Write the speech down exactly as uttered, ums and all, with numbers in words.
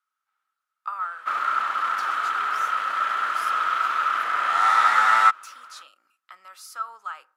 Our teachers are so teaching, and they're so like